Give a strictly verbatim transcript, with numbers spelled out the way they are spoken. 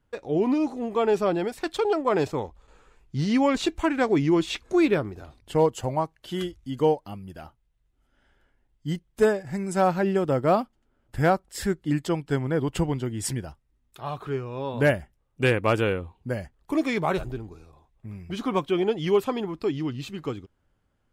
어느 공간에서 하냐면 세천년관에서 이월 십팔일하고 이월 십구일에 합니다. 저 정확히 이거 압니다. 이때 행사하려다가 대학 측 일정 때문에 놓쳐본 적이 있습니다. 아, 그래요? 네. 네, 맞아요. 네. 그러니까 이게 말이 안 되는 거예요. 음. 뮤지컬 박정희는 이월 삼일부터 이월 이십일까지.